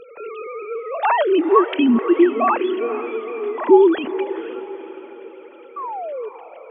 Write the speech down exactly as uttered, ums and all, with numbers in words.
Working with your body. Cooling.